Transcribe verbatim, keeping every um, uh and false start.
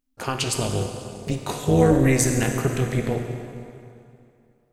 conscious level, the core reason that crypto people